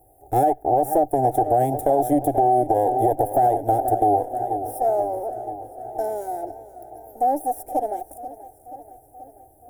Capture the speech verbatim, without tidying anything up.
All right, what's something that your brain tells you to do that you have to fight not to do it? So, um, there's this kid in my